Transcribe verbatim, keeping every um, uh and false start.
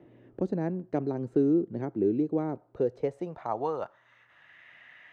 เพราะฉะนั้นกำลังซื้อนะครับหรือเรียกว่า purchasing power